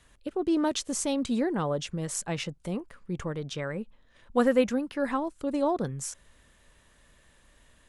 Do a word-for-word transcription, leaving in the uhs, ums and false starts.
"It will be much the same to your knowledge, miss, I should think," retorted Jerry, "whether they drink your health or the old un's."